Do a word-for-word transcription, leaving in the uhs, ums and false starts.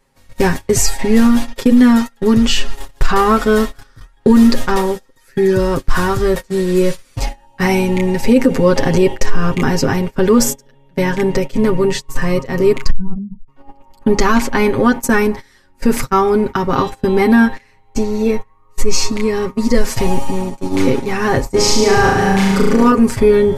ja, ist für Kinderwunschpaare und auch für Paare, die eine Fehlgeburt erlebt haben, also einen Verlust während der Kinderwunschzeit erlebt haben. Und darf ein Ort sein für Frauen, aber auch für Männer, die sich hier wiederfinden, die ja sich hier äh, geborgen fühlen,